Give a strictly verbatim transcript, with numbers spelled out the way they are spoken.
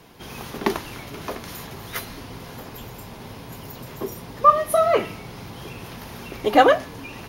Come on inside. You coming?